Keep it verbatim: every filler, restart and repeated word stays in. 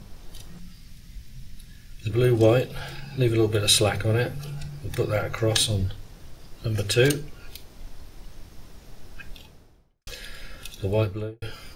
The blue white, leave a little bit of slack on it. We'll put that across on number two. The white blue.